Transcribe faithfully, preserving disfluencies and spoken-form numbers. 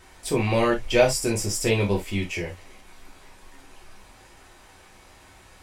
to a more just and sustainable future.